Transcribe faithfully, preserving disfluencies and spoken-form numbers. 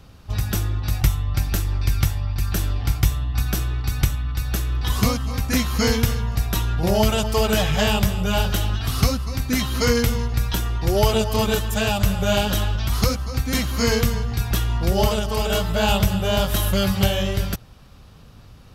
sjuttiosju, året då det hände. Sjuttiosju, året då det tände. Sjuttiosju, året då det vände för mig.